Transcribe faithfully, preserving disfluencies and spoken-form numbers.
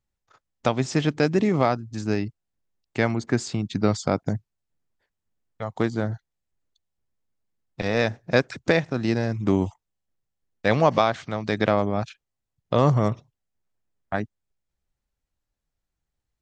Talvez seja até derivado disso aí, que é a música assim, de dançar, tá? É uma coisa. É, é até perto ali, né? Do. É um abaixo, né? Um degrau abaixo. Aham. Aí,